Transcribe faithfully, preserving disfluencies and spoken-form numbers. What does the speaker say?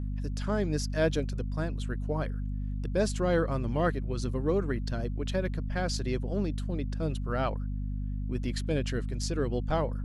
At the time this adjunct to the plant was required, the best dryer on the market was of a rotary type which had a capacity of only twenty tons per hour, with the expenditure of considerable power.